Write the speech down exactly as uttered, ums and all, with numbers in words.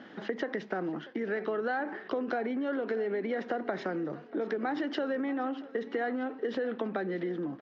la fecha que estamos y recordar con cariño lo que debería estar pasando. Lo que más echo de menos este año es el compañerismo.